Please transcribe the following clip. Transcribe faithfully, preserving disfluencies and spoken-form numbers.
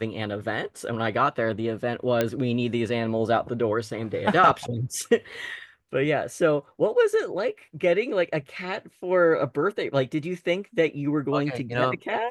an event. And when I got there, the event was, we need these animals out the door, same day adoptions. But yeah, so what was it like getting like a cat for a birthday? Like, did you think that you were going okay, to get you know, a cat?